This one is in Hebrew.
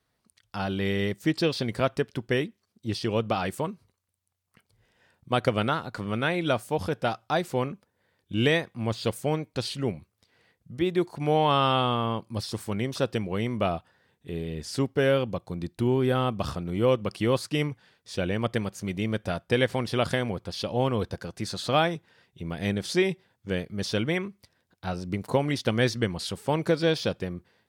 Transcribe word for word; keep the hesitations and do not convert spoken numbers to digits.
על פיצ'ר שנקרא Tap to Pay ישירות באייפון. מה הכוונה? הכוונה היא להפוך את האייפון למשפון תשלום. בדיוק כמו המשפונים שאתם רואים בסופר, בקונדיטוריה, בחנויות, בקיוסקים, שעליהם אתם מצמידים את הטלפון שלכם, או את השעון, או את הכרטיס אשראי, עם ה-אן אף סי, ומשלמים. אז במקום להשתמש במשפון כזה, שאתם